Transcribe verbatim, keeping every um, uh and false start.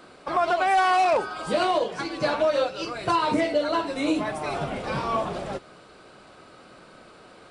什么都没有。有，新加坡有一大片的烂泥。